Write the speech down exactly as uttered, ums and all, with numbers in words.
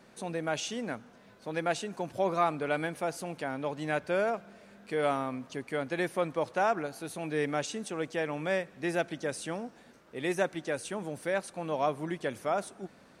Ce sont des machines, ce sont des machines qu'on programme de la même façon qu'un ordinateur, qu'un, qu'un téléphone portable. Ce sont des machines sur lesquelles on met des applications et les applications vont faire ce qu'on aura voulu qu'elles fassent.